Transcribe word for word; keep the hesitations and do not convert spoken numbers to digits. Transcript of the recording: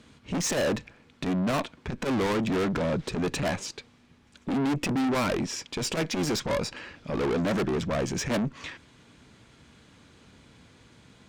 He said, do not put the Lord your God to the test. We need to be wise, just like Jesus was, although we'll never be as wise as him.